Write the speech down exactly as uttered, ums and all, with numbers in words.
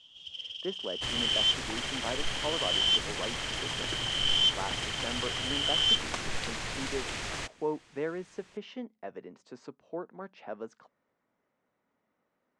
This led to an investigation by the Colorado Civil Rights Division. Last December, an investigation concluded, quote, there is sufficient evidence to support Marcheva's claim